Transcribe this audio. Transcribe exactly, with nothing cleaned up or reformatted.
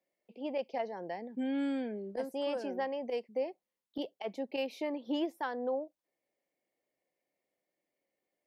ਹੀ ਦੇਖਿਆ ਜਾਂਦਾ ਹੈ ਨਾ। ਹਮ ਅਸੀਂ ਇਹ ਚੀਜ਼ਾਂ ਨਹੀਂ ਦੇਖਦੇ ਕਿ ਐਜੂਕੇਸ਼ਨ ਹੀ ਸਾਨੂੰ